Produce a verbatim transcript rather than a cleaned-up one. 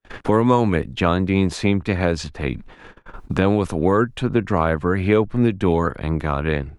For a moment, John Dean seemed to hesitate. Then, with a word to the driver, he opened the door and got in.